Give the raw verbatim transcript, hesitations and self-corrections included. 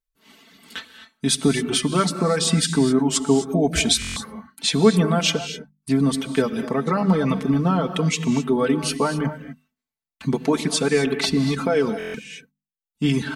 Истории государства российского и русского общества. Сегодня наша девяносто пятая программа. Я напоминаю о том, что мы говорим с вами об эпохе царя Алексея Михайловича. И